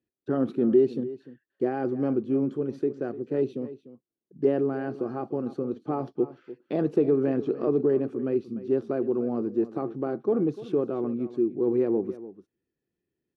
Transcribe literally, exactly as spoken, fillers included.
terms, conditions. Guys, remember June twenty-sixth application deadline, so hop on as soon as possible. And to take advantage of other great information, just like what the ones I just talked about, go to Mister Short Dollar on YouTube, where we have over